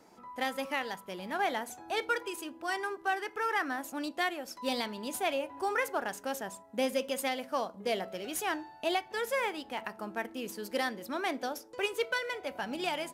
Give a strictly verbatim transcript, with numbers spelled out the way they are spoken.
Tras dejar las telenovelas, él participó en un par de programas unitarios y en la miniserie Cumbres Borrascosas. Desde que se alejó de la televisión, el actor se dedica a compartir sus grandes momentos, principalmente familiares,